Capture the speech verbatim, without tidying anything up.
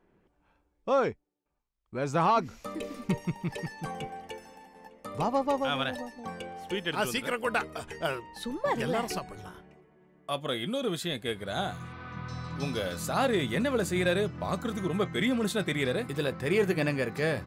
Hey, where's the hug? வா வா வா வா. ஸ்வீட் எடுத்து வா. சீக்கிரம் கொண்டா. சும்மா எல்லாரும் சாப்பிடலாம். அப்புறம் இன்னொரு விஷயம் கேக்குறேன். உங்க சாரு என்ன வேலை செய்யறாரு? பாக்குறதுக்கு ரொம்ப பெரிய மனுஷனா தெரியறாரு. இதுல தெரியறதுக்கு என்னங்க இருக்கு?